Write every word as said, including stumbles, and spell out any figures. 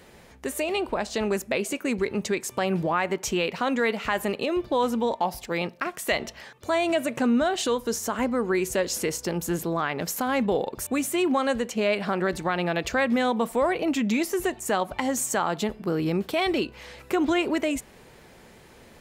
The scene in question was basically written to explain why the T eight hundred has an implausible Austrian accent, playing as a commercial for Cyber Research Systems' line of cyborgs. We see one of the T eight hundreds running on a treadmill before it introduces itself as Sergeant William Candy, complete with a